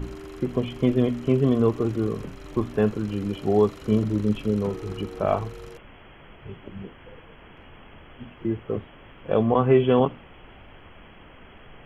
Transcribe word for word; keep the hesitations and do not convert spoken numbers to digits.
fica uns quinze, quinze minutos do, do centro de Lisboa, quinze, vinte minutos de carro. Isso é uma região